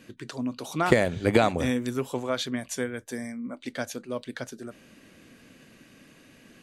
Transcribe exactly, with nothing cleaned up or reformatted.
לפתרונות תוכנה. כן, לגמרי. וזו חברה שמייצרת אפליקציות, לא אפליקציות, אלא